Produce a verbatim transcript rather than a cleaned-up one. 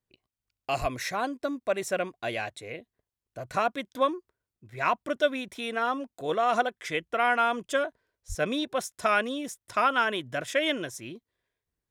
अहं शान्तं परिसरम् अयाचे, तथापि त्वं व्यापृतवीथीनां कोलाहलक्षेत्राणां च समीपस्थानि स्थानानि दर्शयन् असि।